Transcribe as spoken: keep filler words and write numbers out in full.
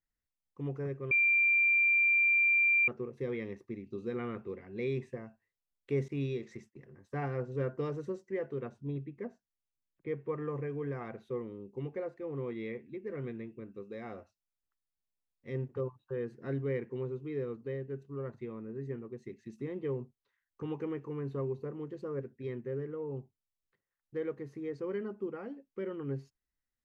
como que de conocer la natura, si habían espíritus de la naturaleza, que si existían las hadas, o sea, todas esas criaturas míticas que por lo regular son como que las que uno oye literalmente en cuentos de hadas. Entonces, al ver como esos videos de, de exploraciones diciendo que sí existían, yo como que me comenzó a gustar mucho esa vertiente de lo, de lo que sí es sobrenatural, pero no es.